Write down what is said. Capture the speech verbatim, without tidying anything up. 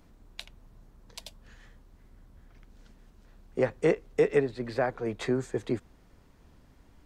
Yeah, it, it, it is exactly two fifty.